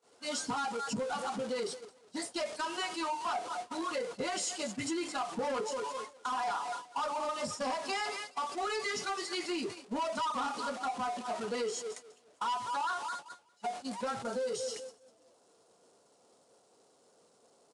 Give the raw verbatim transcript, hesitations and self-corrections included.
प्रदेश था, एक छोटा सा प्रदेश, जिसके कंधे के ऊपर पूरे देश के बिजली का बोझ आया और उन्होंने सह के और पूरे देश को बिजली दी। वो था भारतीय जनता पार्टी का प्रदेश, आपका छत्तीसगढ़ प्रदेश।